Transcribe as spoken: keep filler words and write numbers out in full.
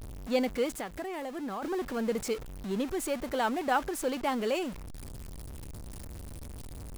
எனக்கு சர்க்கரை அளவு நார்மலுக்கு வந்துடுச்சு. இனிப்பு சேர்த்துக்கலாம்னு டாக்டர் சொல்லிட்டாங்களே.